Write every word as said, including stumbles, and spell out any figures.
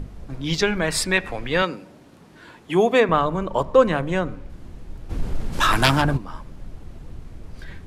이 절 말씀에 보면 욥의 마음은 어떠냐면 반항하는 마음,